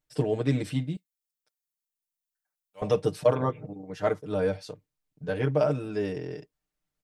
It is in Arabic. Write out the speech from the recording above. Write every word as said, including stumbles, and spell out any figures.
الغموض اللي فيه دي، وانت بتتفرج ومش عارف ايه اللي هيحصل. ده غير بقى اللي